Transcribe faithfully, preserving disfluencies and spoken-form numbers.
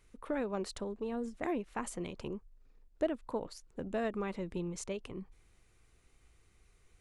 A crow once told me I was very fascinating, but of course the bird might have been mistaken.